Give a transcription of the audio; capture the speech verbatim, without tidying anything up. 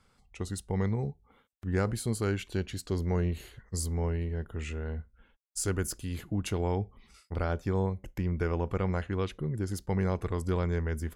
čo si spomenul. Ja by som sa ešte čisto z mojich, z mojich akože sebeckých účelov vrátil k tým developerom na chvíľočku, kde si spomínal to rozdelenie medzi